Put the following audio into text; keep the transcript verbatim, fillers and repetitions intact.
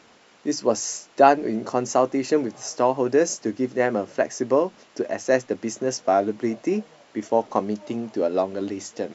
This was done in consultation with storeholders to give them a flexible to assess the business viability before committing to a longer lease term.